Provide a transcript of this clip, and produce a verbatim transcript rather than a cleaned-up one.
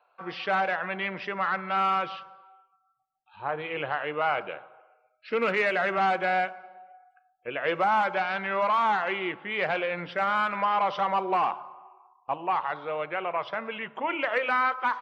بالشارع من يمشي مع الناس، هذه إلها عبادة. شنو هي العبادة؟ العبادة أن يراعي فيها الإنسان ما رسم الله. الله عز وجل رسم لكل علاقة